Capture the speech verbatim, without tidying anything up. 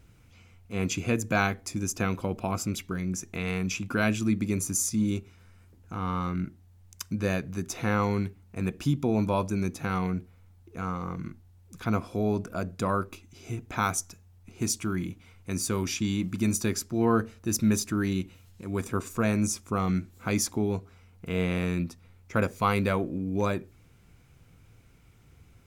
And she heads back to this town called Possum Springs, and she gradually begins to see um, that the town and the people involved in the town um, kind of hold a dark past history. And so she begins to explore this mystery with her friends from high school and try to find out what